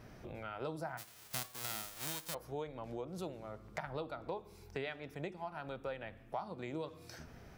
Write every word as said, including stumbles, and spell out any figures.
lâu dài hoặc là mua cho phụ huynh mà muốn dùng càng lâu càng tốt thì em Infinix Hot hai mươi Play này quá hợp lý luôn.